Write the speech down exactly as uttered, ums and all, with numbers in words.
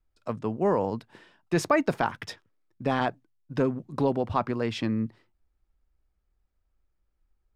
of the world, despite the fact that the global population